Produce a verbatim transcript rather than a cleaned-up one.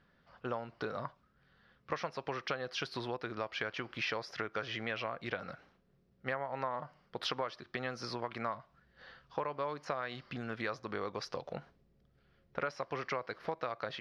Leontyna, prosząc o pożyczenie trzysta złotych dla przyjaciółki siostry Kazimierza, Ireny. Miała ona potrzebować tych pieniędzy z uwagi na chorobę ojca i pilny wjazd do Białegostoku. Teresa pożyczyła tę kwotę, a